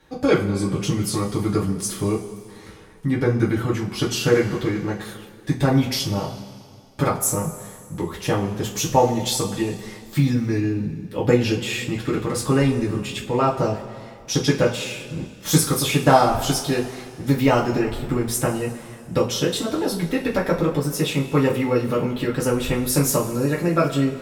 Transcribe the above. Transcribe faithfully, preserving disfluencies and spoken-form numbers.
Na pewno zobaczymy, co na to wydawnictwo. Nie będę wychodził przed szereg, bo to jednak tytaniczna praca, bo chciałem też przypomnieć sobie filmy, obejrzeć niektóre po raz kolejny, wrócić po latach, przeczytać wszystko, co się da, wszystkie wywiady, do jakich byłem w stanie dotrzeć. Natomiast gdyby taka propozycja się pojawiła i warunki okazały się sensowne, jak najbardziej